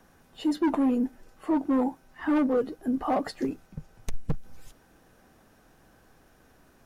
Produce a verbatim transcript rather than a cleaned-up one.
Chiswell Green, Frogmore, Howwood and Park Street.